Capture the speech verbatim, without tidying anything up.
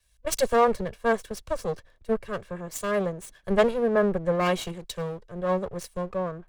Mister Thornton at first was puzzled to account for her silence, and then he remembered the lie she had told, and all that was foregone.